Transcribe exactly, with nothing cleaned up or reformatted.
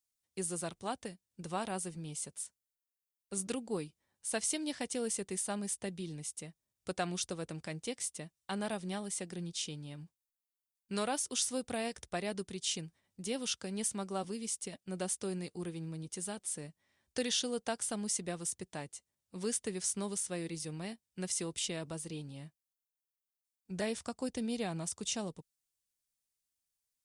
Из-за зарплаты два раза в месяц. С другой, совсем не хотелось этой самой стабильности, потому что в этом контексте она равнялась ограничениям. Но раз уж свой проект по ряду причин девушка не смогла вывести на достойный уровень монетизации, то решила так саму себя воспитать, выставив снова свое резюме на всеобщее обозрение. Да и в какой-то мере она скучала по